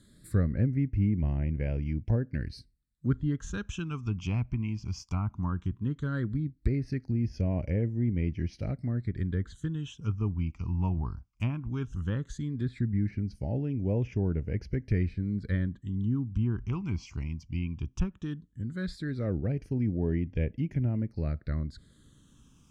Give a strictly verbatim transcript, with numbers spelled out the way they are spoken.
from M V P Mine Value Partners. With the exception of the Japanese stock market Nikkei, we basically saw every major stock market index finish the week lower. And with vaccine distributions falling well short of expectations and new beer illness strains being detected, investors are rightfully worried that economic lockdowns